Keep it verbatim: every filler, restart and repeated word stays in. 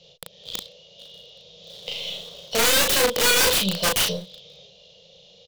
Прям очень, прям очень хочу.